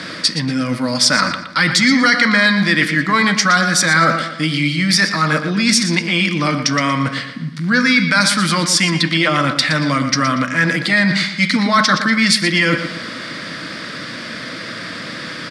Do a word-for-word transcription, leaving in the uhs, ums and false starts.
into the overall sound. I do recommend that if you're going to try this out, that you use it on at least an eight lug drum. Really, best results seem to be on a ten lug drum. And again, you can watch our previous video